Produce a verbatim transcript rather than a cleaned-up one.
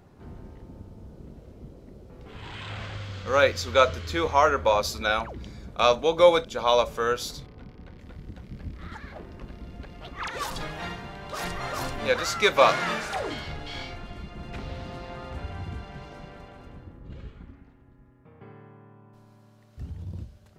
Alright, so we got the two harder bosses now. Uh, we'll go with Jahala first. Yeah, just give up.